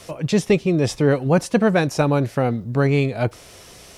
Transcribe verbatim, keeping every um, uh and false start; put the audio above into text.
Just thinking this through, what's to prevent someone from bringing a